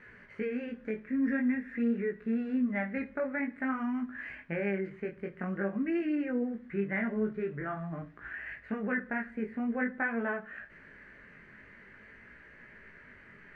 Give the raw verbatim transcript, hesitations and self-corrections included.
C'était une jeune fille qui n'avait pas vingt ans. Elle s'était endormie au pied d'un rosier blanc. Son voile par-ci, son voile par-là,